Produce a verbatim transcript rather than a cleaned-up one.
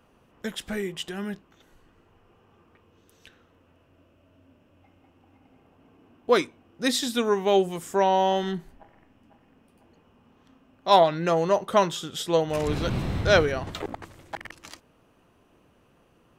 Next page, damn it. Wait, this is the revolver from... Oh no, not constant slow-mo, is it? There we are.